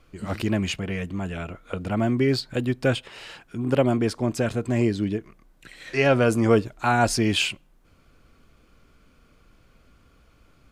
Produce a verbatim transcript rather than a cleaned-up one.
aki nem ismeri egy magyar drum and bass együttes, drum and bass koncertet nehéz úgy élvezni, hogy állsz és